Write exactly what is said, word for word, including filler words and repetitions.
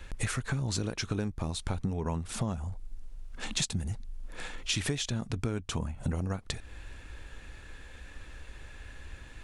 if Raquel's electrical impulse pattern were on file. Just a minute. She fished out the bird toy and unwrapped it.